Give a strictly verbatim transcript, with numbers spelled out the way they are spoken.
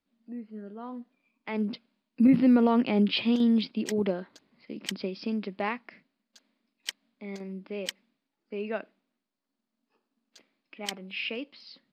move them along and move them along and change the order. So you can say center back, and there, there you go. You can add in shapes.